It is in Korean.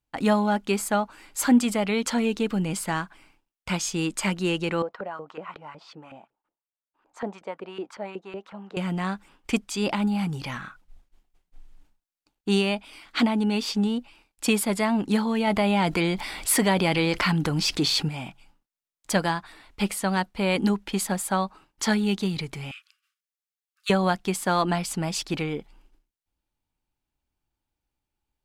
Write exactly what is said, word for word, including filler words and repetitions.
여호와께서 선지자를 저에게 보내사 다시 자기에게로 돌아오게 하려 하심에 선지자들이 저에게 경계하나 듣지 아니하니라. 이에 하나님의 신이 제사장 여호야다의 아들 스가랴를 감동시키심에 저가 백성 앞에 높이 서서 저희에게 이르되 여호와께서 말씀하시기를